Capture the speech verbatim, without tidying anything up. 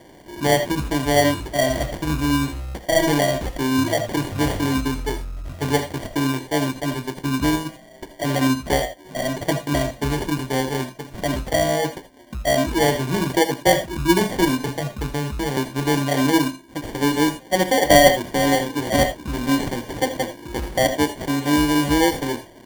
May I please present uh, S P V's Emulate, the S P traditionally with the projector screen is very center of the T V, and then you get um, customized positions of the, the center pairs, and yeah, you really get the best, literally the best of those pairs within their room. Absolutely. And a bit of uh, the, uh, yeah, the use of the T V in here, so